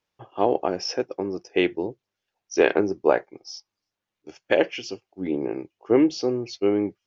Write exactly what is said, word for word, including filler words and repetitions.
How I sat on the table, there in the blackness, with patches of green and crimson swimming